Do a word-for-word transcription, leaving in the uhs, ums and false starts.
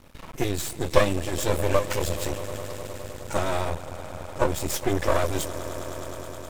is the dangers of electricity. Uh, obviously screwdrivers